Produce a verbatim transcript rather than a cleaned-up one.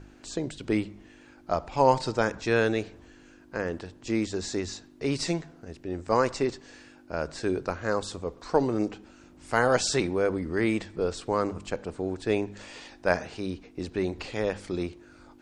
seems to be a part of that journey, and Jesus is eating. He's been invited uh, to the house of a prominent Pharisee, where we read, verse one of chapter fourteen, that he is being carefully